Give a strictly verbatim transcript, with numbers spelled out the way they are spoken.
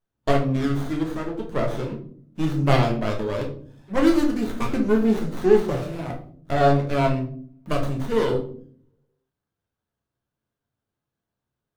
and near suicidal depression. He's nine, by the way. What is it with these fucking movies and suicide? Yeah. Um, and that's until